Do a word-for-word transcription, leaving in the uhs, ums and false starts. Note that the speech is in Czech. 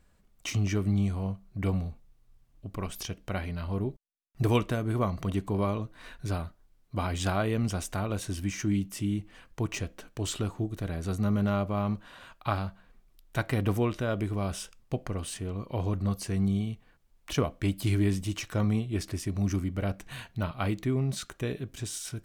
činžovního domu uprostřed Prahy nahoru. Dovolte, abych vám poděkoval za váš zájem, za stále se zvyšující počet poslechů, které zaznamenávám, a také dovolte, abych vás poprosil o hodnocení třeba pěti hvězdičkami, jestli si můžu vybrat na iTunes, které, přes